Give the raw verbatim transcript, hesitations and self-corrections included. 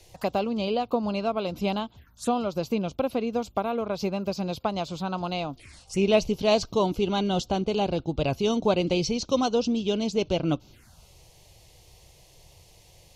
Cataluña y la Comunidad Valenciana son los destinos preferidos para los residentes en España. Susana Moneo. Sí, las cifras confirman, no obstante, la recuperación. cuarenta y seis coma dos millones de pernoctados